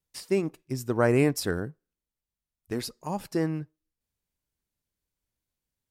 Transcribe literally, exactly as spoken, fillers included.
think is the right answer, there's often